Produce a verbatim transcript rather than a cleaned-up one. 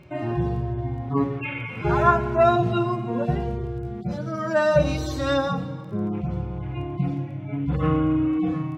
I felt away generation.